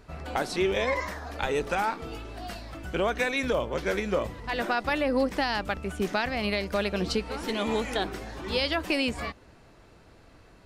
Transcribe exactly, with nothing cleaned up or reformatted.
Así, ¿ves? Ahí está. Pero va a quedar lindo, va a quedar lindo. ¿A los papás les gusta participar, venir al cole con los chicos? Sí, nos gusta. ¿Y ellos qué dicen?